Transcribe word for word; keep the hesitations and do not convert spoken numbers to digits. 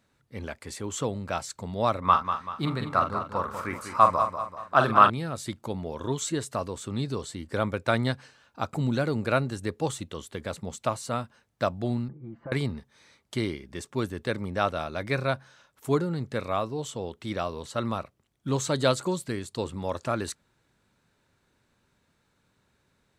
en la que se usó un gas como arma, inventado por Fritz Haber. Alemania, así como Rusia, Estados Unidos y Gran Bretaña, acumularon grandes depósitos de gas mostaza, tabún y sarín, que, después de terminada la guerra, fueron enterrados o tirados al mar. Los hallazgos de estos mortales